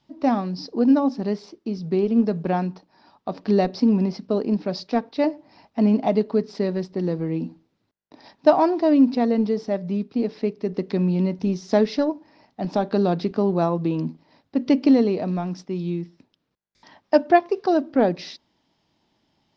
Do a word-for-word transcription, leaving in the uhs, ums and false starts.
towns, Odendaal is bearing the brunt of collapsing municipal infrastructure and inadequate service delivery. The ongoing challenges have deeply affected the community's social and psychological well-being, particularly amongst the youth. A practical approach